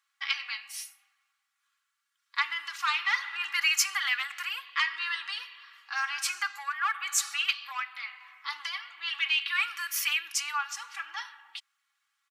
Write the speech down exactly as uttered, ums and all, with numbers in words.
elements. And in the final, we will be reaching the level three and we will be uh, reaching the goal node which we wanted. And then we will be dequeuing the same G also from the